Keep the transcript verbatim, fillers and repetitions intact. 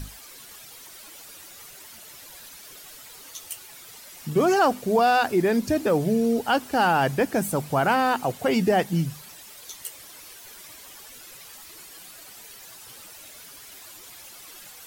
Doya kuwa idan ta dahu aka daka sakwara akwai daɗi.